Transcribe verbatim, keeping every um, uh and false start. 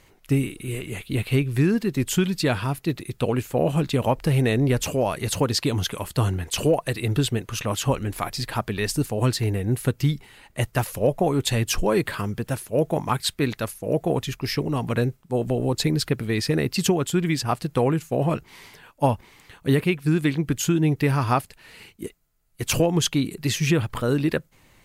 Det, jeg, jeg kan ikke vide det. Det er tydeligt, at de har haft et, et dårligt forhold. De har råbt af hinanden. Jeg tror, jeg tror, det sker måske oftere, end man tror, at embedsmænd på Slotsholmen faktisk har belastet forhold til hinanden, fordi at der foregår jo territoriekampe, der foregår magtspil, der foregår diskussioner om, hvordan, hvor, hvor, hvor tingene skal bevæges hen af. De to har tydeligvis haft et dårligt forhold, og, og jeg kan ikke vide, hvilken betydning det har haft. Jeg, jeg tror måske, det synes jeg har præget lidt af